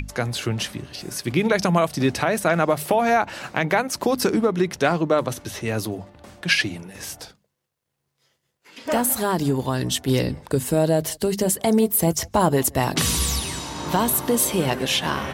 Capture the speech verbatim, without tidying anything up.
ganz schön schwierig ist. Wir gehen gleich nochmal auf die Details ein, aber vorher ein ganz kurzer Überblick darüber, was bisher so geschehen ist. Das Radiorollenspiel, gefördert durch das M I Z Babelsberg. Was bisher geschah.